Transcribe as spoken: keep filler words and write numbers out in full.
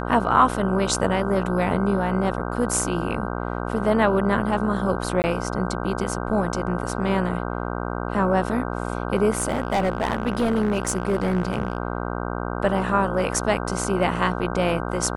I've often wished that I lived where I knew I never could see you, for then I would not have my hopes raised and to be disappointed in this manner. However, it is said that a bad beginning makes a good ending, but I hardly expect to see that happy day at this